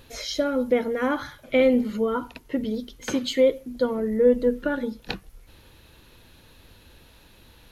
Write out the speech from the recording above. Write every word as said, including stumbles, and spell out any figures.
Charles-Bernard est une voie publique située dans le de Paris.